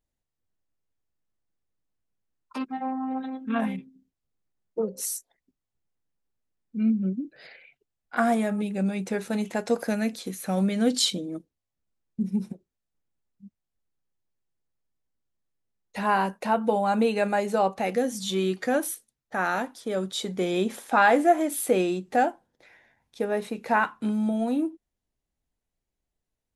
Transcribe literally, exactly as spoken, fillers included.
Ai, putz. Uhum. Ai, amiga, meu interfone tá tocando aqui, só um minutinho. Tá, tá bom, amiga, mas ó, pega as dicas, tá? Que eu te dei, faz a receita, que vai ficar muito.